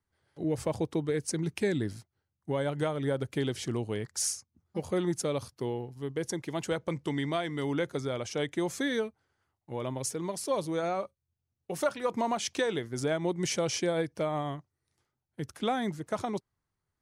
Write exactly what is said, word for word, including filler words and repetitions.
הוא הפך אותו בעצם לכלב. הוא היה גר על יד הכלב שלו רקס, אוכל מצלחתו, ובעצם כיוון שהוא היה פנטומימאי מעולה כזה על השייקי אופיר, או על המרסל מרסו, אז הוא היה הופך להיות ממש כלב, וזה היה מאוד משעשע את, ה... את קליין, וככה נות...